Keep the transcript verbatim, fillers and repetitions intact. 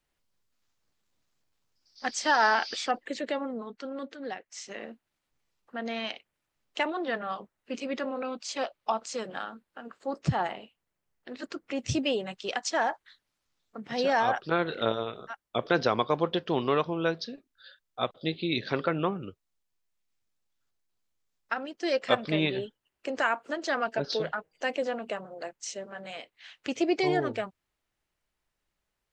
আচ্ছা, সবকিছু কেমন নতুন নতুন লাগছে। মানে কেমন যেন পৃথিবীটা মনে হচ্ছে অচেনা। মানে কোথায়? এটা তো পৃথিবী নাকি? আচ্ছা আচ্ছা, ভাইয়া। আপনার আহ আ- আপনার জামা কাপড়টা একটু অন্যরকম লাগছে। আপনি কি এখানকার নন? আমি তো আপনি এখানকারই, কিন্তু আপনার জামা আচ্ছা। কাপড় আপনাকে যেন কেমন লাগছে। মানে পৃথিবীটাই যেন ও, কেমন।